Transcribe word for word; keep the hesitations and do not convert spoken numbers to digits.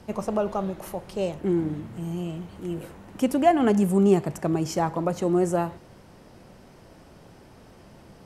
Ni kwa sababu alikuwa amekufokea. Mm. Eh, hivyo. Kitu gani unajivunia katika maisha yako ambacho umeweza